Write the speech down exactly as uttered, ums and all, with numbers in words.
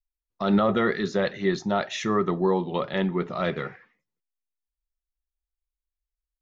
Another is that he is not sure the world will end with either.